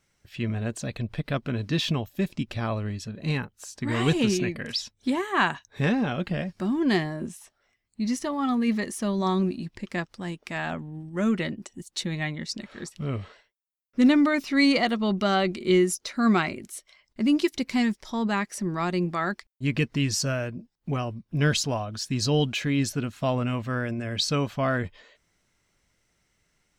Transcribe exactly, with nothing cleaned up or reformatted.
a few minutes, I can pick up an additional fifty calories of ants to go right. with the Snickers. Yeah. Yeah, okay. Bonus. You just don't want to leave it so long that you pick up like a rodent that's chewing on your Snickers. Oh. The number three edible bug is termites. I think you have to kind of pull back some rotting bark. You get these, uh, well, nurse logs, these old trees that have fallen over, and they're so far